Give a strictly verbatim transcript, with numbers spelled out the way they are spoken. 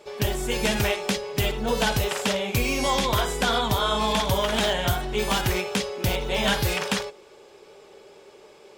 Persígueme, desnúdate, seguimos hasta abajo. Actívate, menéate.